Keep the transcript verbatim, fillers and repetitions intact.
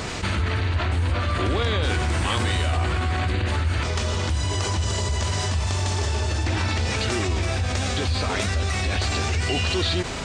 Win, Mamiya. Two, decide the destiny.